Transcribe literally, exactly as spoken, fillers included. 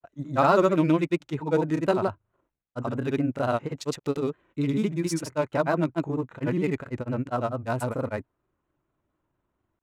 ಯಾವಾಗಲೂ ನೋಡ್ಲಿಕ್ಕೆ ಹೋಗೋದಿತ್ತಲ್ಲ, ಅದಕ್ಕಿಂತ ಹೆಚ್ಚು ಇಡೀ ದಿವಸ ಕ್ಯಾಬ್ನ ಕೂತು ಕಳೀಲಿಕ್ಕಾಯ್ತು ಅಂತ ಬೇಸರ ಆಯ್ತು.